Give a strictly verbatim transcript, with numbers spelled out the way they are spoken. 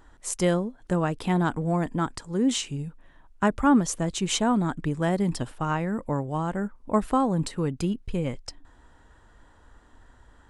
Still, though I cannot warrant not to lose you, I promise that you shall not be led into fire or water or fall into a deep pit."